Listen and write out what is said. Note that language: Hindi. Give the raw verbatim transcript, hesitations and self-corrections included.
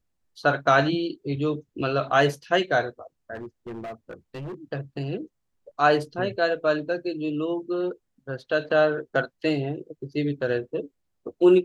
सरकारी जो मतलब अस्थायी कार्यपालिका जिसकी हम बात करते हैं कहते हैं, तो अस्थायी हम्म, कार्यपालिका के जो लोग भ्रष्टाचार करते हैं किसी भी तरह से, तो उन